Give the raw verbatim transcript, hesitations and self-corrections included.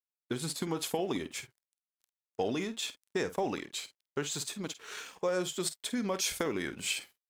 There's just too much foliage. Foliage? Yeah, foliage. There's just too much. Well, there's just too much foliage.